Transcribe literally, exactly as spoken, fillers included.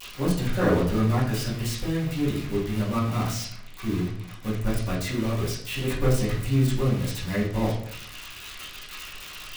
Was to her what the remarks of despairing beauty would be among us, who, when pressed by two lovers, should express a confused willingness to marry both.